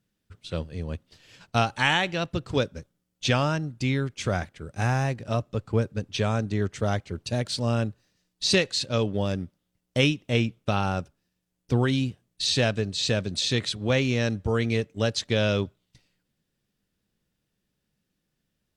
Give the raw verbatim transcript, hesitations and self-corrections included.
So anyway, uh, Ag Up Equipment, John Deere Tractor, Ag Up Equipment, John Deere Tractor, text line six oh one, eight eight five, three seven seven six. Weigh in, bring it, let's go.